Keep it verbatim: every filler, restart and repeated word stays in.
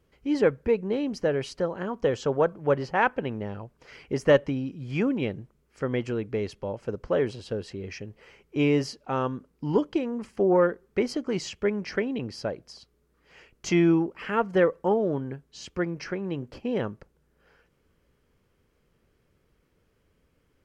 These are big names that are still out there. So what, what is happening now is that the union for Major League Baseball, for the Players Association, is um, looking for basically spring training sites to have their own spring training camp